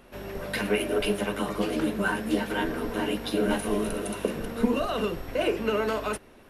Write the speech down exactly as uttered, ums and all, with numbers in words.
Credo che fra poco le mie guardie avranno parecchio lavoro. Wow! Ehi, no, no, no.